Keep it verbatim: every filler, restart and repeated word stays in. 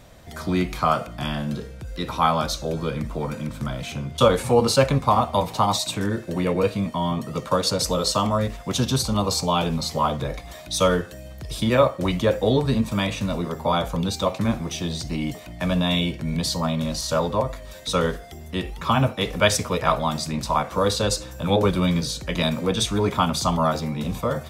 clear cut and it highlights all the important information. So for the second part of task two, we are working on the process letter summary, which is just another slide in the slide deck. So here we get all of the information that we require from this document, which is the M and A miscellaneous cell doc. So it kind of it basically outlines the entire process, and what we're doing is, again, we're just really kind of summarizing the info.